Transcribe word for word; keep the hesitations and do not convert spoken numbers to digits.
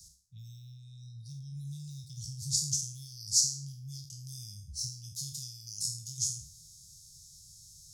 δεν μπορεί να μην καταχωρηθεί στην ιστορία σαν μια τομή χρονική και, χρονική και ιστορική.